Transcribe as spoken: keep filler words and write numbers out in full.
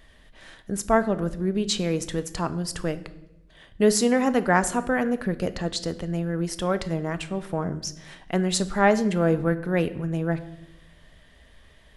and sparkled with ruby cherries to its topmost twig. No sooner had the grasshopper and the cricket touched it than they were restored to their natural forms, and their surprise and joy were great when they recognized